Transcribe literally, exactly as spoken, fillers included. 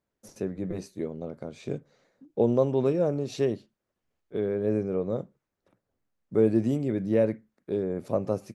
sevgi besliyor onlara karşı. Ondan dolayı hani şey e, ne denir ona? Böyle dediğin gibi diğer e, fantastik